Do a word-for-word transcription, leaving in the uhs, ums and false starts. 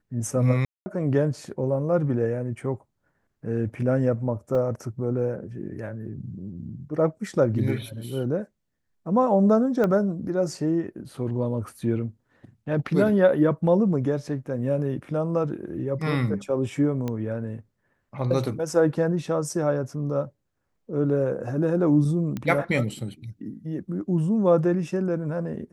İnsanlar, Hmm. bakın genç olanlar bile yani çok e, plan yapmakta artık böyle e, yani bırakmışlar gibi yani Biliyorsunuz. böyle. Ama ondan önce ben biraz şeyi sorgulamak istiyorum. Yani plan Buyurun. ya- yapmalı mı gerçekten? Yani planlar e, yapılınca Hmm. çalışıyor mu? Yani ben Anladım. mesela kendi şahsi hayatımda öyle hele hele uzun Yapmıyor planlar, musunuz? y- uzun vadeli şeylerin hani